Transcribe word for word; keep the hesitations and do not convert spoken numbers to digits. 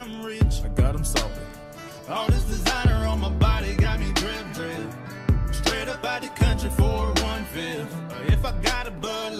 I'm rich, I got them salty. All this designer on my body got me drip drip. Straight up out the country for one fifth. If I got a Bud